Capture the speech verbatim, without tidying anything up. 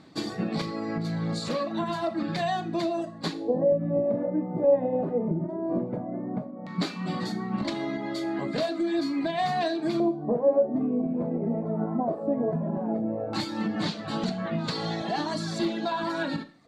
So I remember everything of every man who put me in. Come on, sing it with me now. I see my